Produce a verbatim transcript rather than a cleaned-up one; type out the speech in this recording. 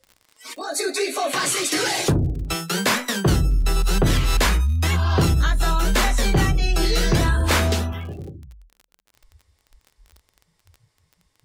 One, two, three, four, five, six, do it.